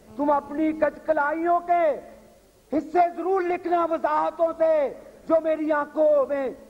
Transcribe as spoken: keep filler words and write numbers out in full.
तुम अपनी कचकलाइयों के हिस्से जरूर लिखना वजाहतों से जो मेरी आंखों में